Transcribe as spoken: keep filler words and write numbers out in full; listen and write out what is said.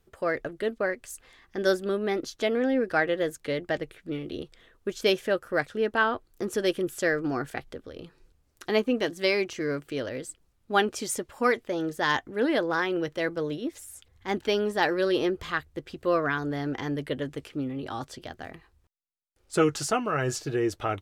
support of good works and those movements generally regarded as good by the community, which they feel correctly about, and so they can serve more effectively. And I think that's very true of feelers. Want to support things that really align with their beliefs and things that really impact the people around them and the good of the community altogether. So to summarize today's podcast,